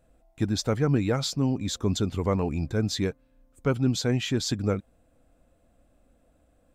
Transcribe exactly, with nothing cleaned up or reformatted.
Kiedy stawiamy jasną i skoncentrowaną intencję, w pewnym sensie sygnalizujemy